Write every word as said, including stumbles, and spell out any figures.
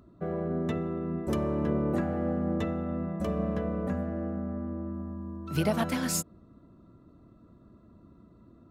Vydavatelství